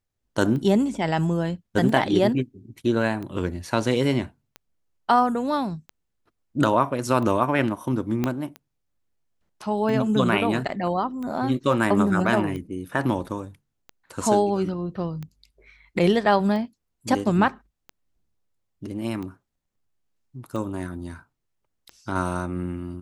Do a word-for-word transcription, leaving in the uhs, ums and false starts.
Tấn. Yến thì chả là mười. Tấn Tấn Tạ Tạ Yến Yến. ghi kg. Ở nhỉ, sao dễ thế nhỉ? Ờ đúng không? Đầu óc ấy, do đầu óc em nó không được minh mẫn ấy. Thôi Những ông câu đừng có này đổ nhá, tại đầu óc nữa. những câu này Ông mà đừng vào có ban đổ. này thì phát mổ thôi, thật sự. Thôi thôi thôi. Đấy lượt ông đấy. Chấp một đến mắt. đến em à? Câu nào nhỉ? À,